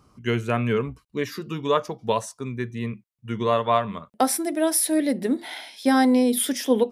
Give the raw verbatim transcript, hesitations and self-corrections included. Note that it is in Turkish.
gözlemliyorum ve şu duygular çok baskın dediğin duygular var mı? Aslında biraz söyledim. Yani suçluluk